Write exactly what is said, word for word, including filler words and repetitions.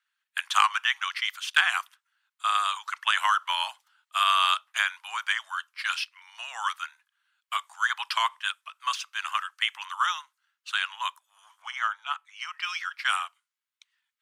and Tom Medigno, chief of staff, uh, who could play hardball. Uh, and boy, they were just more than agreeable. Talk to, must have been one hundred people in the room saying, look, we are not, you do your job.